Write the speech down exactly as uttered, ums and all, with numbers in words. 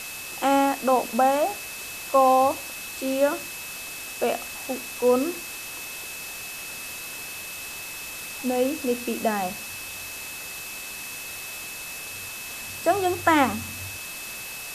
A độ B cô chia vẹo hụt cuốn lấy lịch bị đài chống những tàng